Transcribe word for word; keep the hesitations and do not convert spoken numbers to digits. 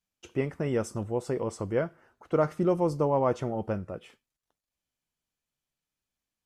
pięknej, jasnowłosej osobie, która chwilowo zdołała cię opętać.